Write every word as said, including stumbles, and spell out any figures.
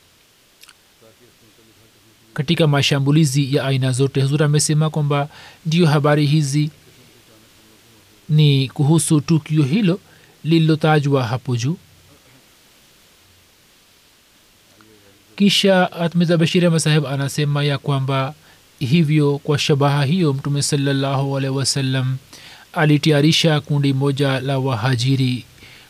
katika mashambulizi ya aina zote. Huzur amesema kwamba ndio habari hizi ni kuhusu tukio hilo lililotajwa hapo juu. Kisha Atmiza Bashir Ahmad Sahib anasema ya kwamba hivyo kwa shabaha hiyo Mtume sallallahu alaihi wasallam alitayarisha kundi moja la wahajiri